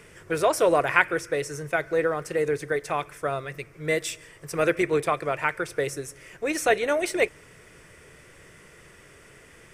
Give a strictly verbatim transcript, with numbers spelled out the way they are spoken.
There's also a lot of hacker spaces. In fact, later on today, there's a great talk from, I think, Mitch and some other people who talk about hacker spaces. We decided, you know, we should make